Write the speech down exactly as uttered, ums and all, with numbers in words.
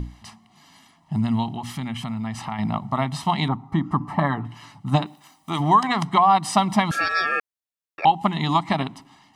And then we'll, we'll finish on a nice high note. But I just want you to be prepared that the Word of God sometimes open it, you look at it,